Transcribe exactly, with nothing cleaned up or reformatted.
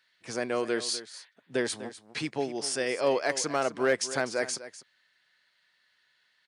Because I know there's there's people will say, oh, X amount of bricks times X.